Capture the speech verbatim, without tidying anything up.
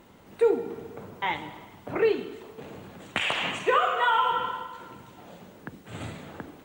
two, and three. Stop now!